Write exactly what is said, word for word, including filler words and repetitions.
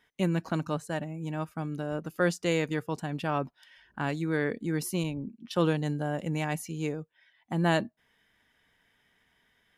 in the clinical setting. You know, from the the first day of your full-time job, uh, you were you were seeing children in the in the I C U, and that